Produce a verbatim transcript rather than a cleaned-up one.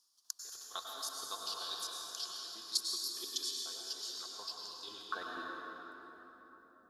Процесс продолжается. Наше правительство встречи, состоявшейся на прошлой неделе в Каире.